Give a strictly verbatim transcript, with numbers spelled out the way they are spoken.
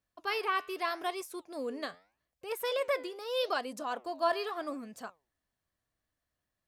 तपाईँ राती राम्ररी सुत्नुहुन्न त्यसैले त दिनैभरि झर्को गरिरहनुहुन्छ।